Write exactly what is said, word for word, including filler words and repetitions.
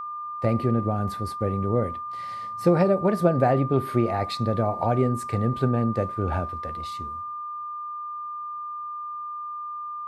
Thank you in advance for spreading the word. So Heather, what is one valuable free action that our audience can implement that will help with that issue?